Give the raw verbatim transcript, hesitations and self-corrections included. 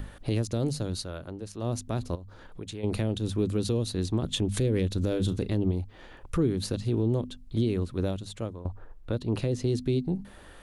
He has done so, sir, and this last battle, which he encounters with resources much inferior to those of the enemy, proves that he will not yield without a struggle. But in case he is beaten,